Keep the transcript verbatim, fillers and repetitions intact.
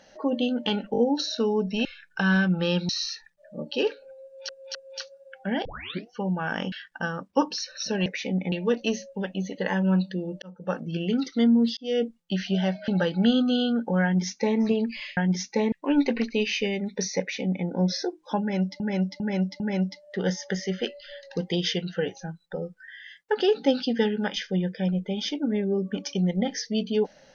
coding and also the uh, memes. Okay. Alright, for my uh, oops, sorry, and what is what is it that I want to talk about the linked memo here? If you have by meaning or understanding, understand or interpretation, perception, and also comment, comment, comment, comment to a specific quotation, for example. Okay, thank you very much for your kind attention. We will meet in the next video.